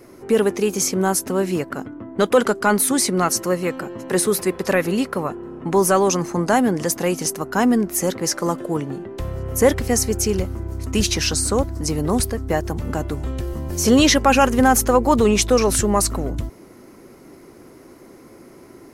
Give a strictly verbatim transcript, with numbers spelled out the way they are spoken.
первой трети семнадцатого века. Но только к концу семнадцатого века в присутствии Петра Великого был заложен фундамент для строительства каменной церкви с колокольней. Церковь осветили в тысяча шестьсот девяносто пятом году. Сильнейший пожар двенадцатого года уничтожил всю Москву.